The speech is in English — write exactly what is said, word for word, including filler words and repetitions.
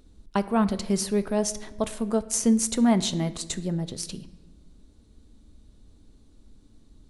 I granted his request, but forgot since to mention it to your Majesty.